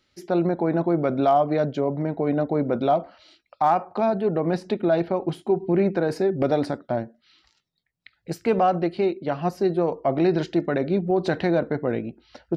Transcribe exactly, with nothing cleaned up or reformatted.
स्थल में कोई ना कोई बदलाव या जॉब में कोई ना कोई बदलाव आपका जो डोमेस्टिक लाइफ है उसको पूरी तरह से बदल सकता है। इसके बाद देखिए यहाँ से जो अगली दृष्टि पड़ेगी वो छठे घर पे पड़ेगी। तो